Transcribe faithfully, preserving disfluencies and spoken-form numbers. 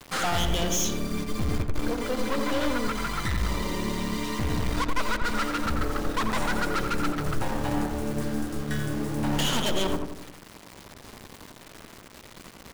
Sorry guys. Go go go go. God,